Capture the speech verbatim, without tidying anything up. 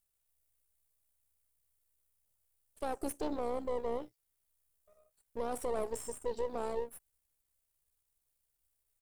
Tá acostumando, né? Nossa, lá você demais.